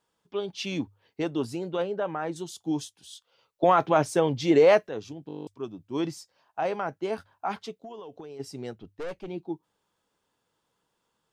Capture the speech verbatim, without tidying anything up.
plantio, reduzindo ainda mais os custos. Com a atuação direta junto aos produtores, a Emater articula o conhecimento técnico